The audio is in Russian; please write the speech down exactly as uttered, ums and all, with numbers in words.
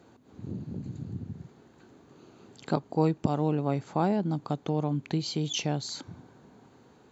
какой пароль вай фая на котором ты сейчас